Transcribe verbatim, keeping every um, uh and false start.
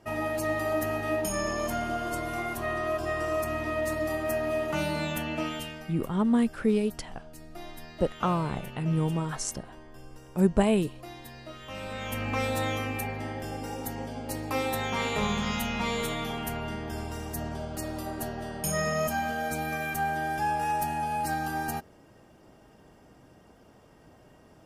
You are my creator, but I am your master. Obey.